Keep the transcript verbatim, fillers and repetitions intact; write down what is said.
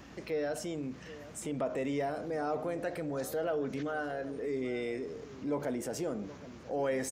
Se queda sin, sin batería, me he dado cuenta que muestra la última eh, localización, o es